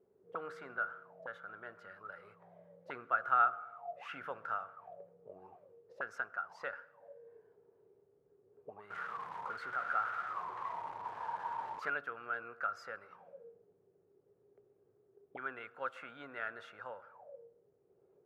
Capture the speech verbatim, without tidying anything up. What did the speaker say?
衷心的在神的面前来敬拜他、侍奉他，我们献上感谢。我们同心祷告。亲爱的主，我们感谢你，因为你过去一年的时候，